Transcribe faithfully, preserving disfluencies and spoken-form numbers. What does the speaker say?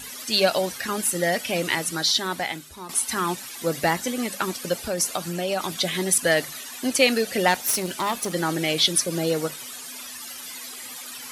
Dear-old councillor came as Mashaba and Parks Town were battling it out for the post of Mayor of Johannesburg. Mthembu collapsed soon after the nominations for mayor were